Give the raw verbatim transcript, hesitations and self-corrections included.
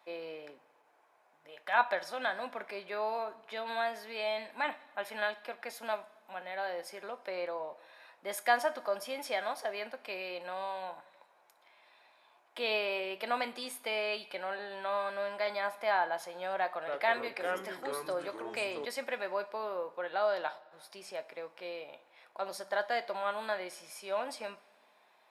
eh, de cada persona, ¿no? Porque yo, yo más bien, bueno, al final creo que es una manera de decirlo, pero descansa tu conciencia, ¿no? Sabiendo que no, que, que no mentiste y que no, no, no engañaste a la señora con el cambio y que fuiste justo. Yo creo que yo siempre me voy por, por el lado de la justicia. Creo que cuando se trata de tomar una decisión, siempre